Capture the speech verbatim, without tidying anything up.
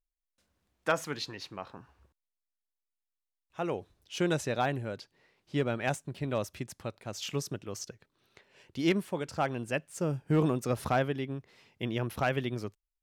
Das würde ich nicht machen. Hallo, schön, dass ihr reinhört. Hier beim ersten Kinderhospiz-Podcast Schluss mit lustig. Die eben vorgetragenen Sätze hören unsere Freiwilligen in ihrem freiwilligen Sozialdienst